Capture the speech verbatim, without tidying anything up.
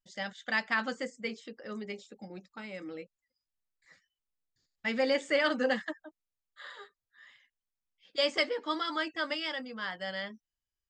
Uns tempos pra cá, você se identifica. Eu me identifico muito com a Emily. Vai envelhecendo, né? E aí você vê como a mãe também era mimada, né?